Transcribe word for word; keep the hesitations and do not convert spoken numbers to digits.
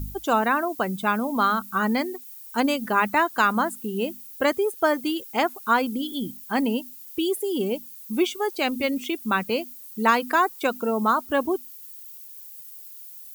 ચોરાણું પંચાણુંમાં આનંદ અને ગાટા કામસ્કીએ પ્રતિસ્પર્ધી એફઆઈડીઈ અને પીસીએ વિશ્વ ચેમ્પિયનશિપ માટે લાયકાત ચક્રોમાં પ્રભુ